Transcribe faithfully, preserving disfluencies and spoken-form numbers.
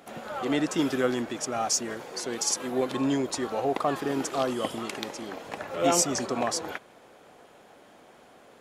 You made the team to the Olympics last year, so it's, it won't be new to you, but how confident are you of making the team this season to Moscow?